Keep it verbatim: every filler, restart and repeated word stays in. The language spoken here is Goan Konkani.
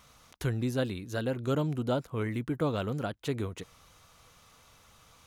थंडी जाली जाल्यार गरम दुदांत हळदी पिठो घालून रातचें घेवचें.